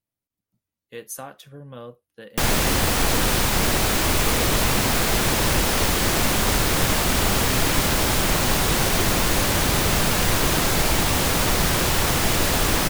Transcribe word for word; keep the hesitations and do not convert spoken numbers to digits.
It sought to promote the